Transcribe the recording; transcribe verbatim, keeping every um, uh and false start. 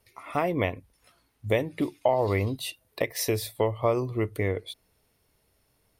Hyman went to Orange, Texas for hull repairs.